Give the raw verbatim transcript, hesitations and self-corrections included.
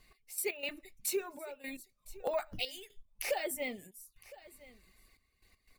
Save two brothers or eight cousins. Cousins.